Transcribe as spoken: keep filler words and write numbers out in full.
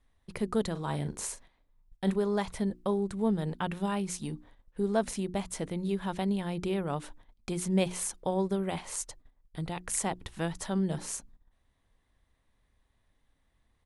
a good alliance, and will let an old woman advise you, who loves you better than you have any idea of, dismiss all the rest, and accept Vertumnus.